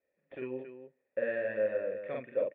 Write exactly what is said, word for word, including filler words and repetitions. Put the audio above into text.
to uh, come to the